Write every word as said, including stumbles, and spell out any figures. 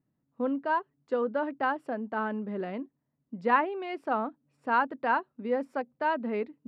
हुनका चौदह टा सन्तान भेलनि, जाहिमे सँ सात टा वयस्कता धरि